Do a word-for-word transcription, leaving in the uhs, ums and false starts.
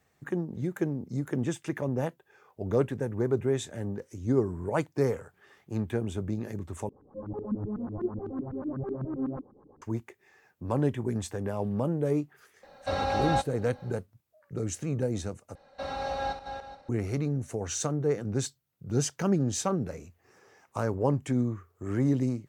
You can, you can, you can just click on that or go to that web address and you're right there in terms of being able to follow. Week, Monday to Wednesday. Now, Monday uh, to Wednesday, that, that, those three days of, of we're heading for Sunday, and this, this coming Sunday, I want to really